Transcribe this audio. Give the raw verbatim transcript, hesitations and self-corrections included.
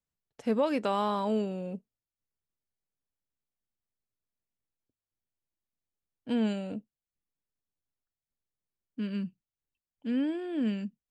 대박이다. 어. 응. 응, 응. 음.